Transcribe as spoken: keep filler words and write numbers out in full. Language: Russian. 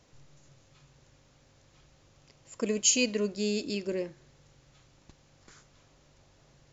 включи другие игры